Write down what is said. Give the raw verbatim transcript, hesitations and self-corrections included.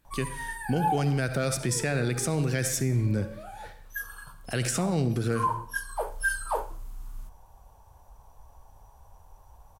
mon co-animateur spécial Alexandre Racine. Alexandre...